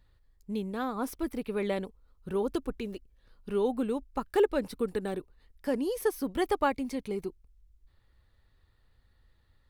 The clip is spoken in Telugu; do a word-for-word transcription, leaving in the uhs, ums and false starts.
నిన్న ఆస్పత్రికి వెళ్ళాను, రోత పుట్టింది. రోగులు పక్కలు పంచుకుంటున్నారు, కనీస శుభ్రత పాటించట్లేదు.